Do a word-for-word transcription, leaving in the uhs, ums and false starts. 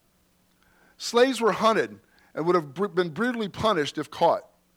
Slaves were hunted and would have been brutally punished if caught.